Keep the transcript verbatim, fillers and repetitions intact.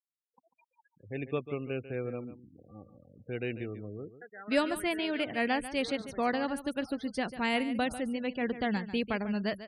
ഹെലികോപ്റ്ററിന്റെ സേവനം തേടേണ്ടി വന്നത്. വ്യോമസേനയുടെ റഡാർ സ്റ്റേഷൻ, സ്ഫോടക വസ്തുക്കൾ സൂക്ഷിച്ച ഫയറിംഗ് ബർഡ്സ് എന്നിവയ്ക്കടുത്താണ് തീ പടർന്നത്.